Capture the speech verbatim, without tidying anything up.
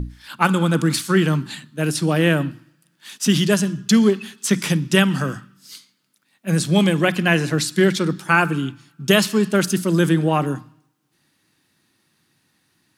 I'm the one that brings freedom. That is who I am. See, he doesn't do it to condemn her. And this woman recognizes her spiritual depravity, desperately thirsty for living water.